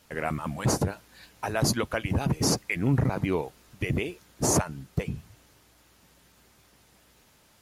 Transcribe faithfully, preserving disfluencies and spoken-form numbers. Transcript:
El diagrama muestra a las localidades en un radio de de Sante.